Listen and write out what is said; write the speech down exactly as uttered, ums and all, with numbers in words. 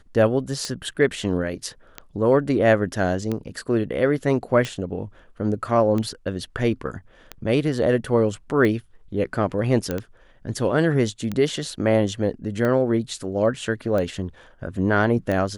doubled the subscription rates, lowered the advertising, excluded everything questionable from the columns of his paper, made his editorials brief yet comprehensive, until under his judicious management the journal reached a large circulation of ninety thousand